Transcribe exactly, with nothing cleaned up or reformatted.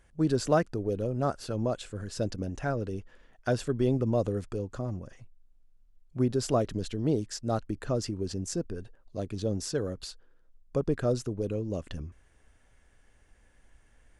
We disliked the widow not so much for her sentimentality as for being the mother of Bill Conway. We disliked Mister Meeks not because he was insipid, like his own syrups, but because the widow loved him.